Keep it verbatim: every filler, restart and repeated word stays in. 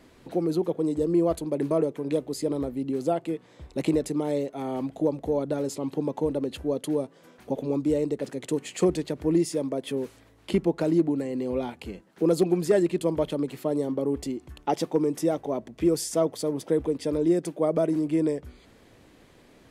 Kumezuka kwenye jamii watu mbalimbali wakiongea kuhusiana na video zake, lakini hatimaye uh, mkuu wa mkoa wa Dar es Salaam Paul Makonda amechukua hatua kwa kumwambia aende katika kituo chochote cha polisi ambacho kipo karibu na eneo lake. Unazungumziaje kitu ambacho amekifanya Ambaruti? Acha comment yako hapo. Pia usisahau kusubscribe kwenye channel yetu kwa habari nyingine.